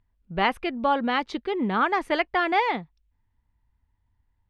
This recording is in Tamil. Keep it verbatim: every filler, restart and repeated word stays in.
பாஸ்கெட்பால் மேட்சுக்கு நானா செலக்ட் ஆனேன்?